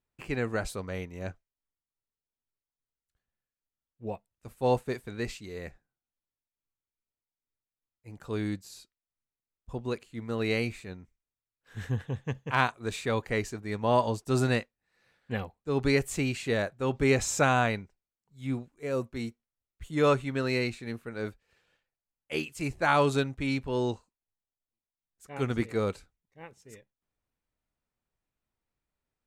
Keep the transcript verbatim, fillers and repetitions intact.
Speaking of WrestleMania, what? The forfeit for this year includes public humiliation at the Showcase of the Immortals, doesn't it? No. There'll be a T-shirt. There'll be a sign. You, it'll be pure humiliation in front of eighty thousand people. It's going to be good. Can't see it.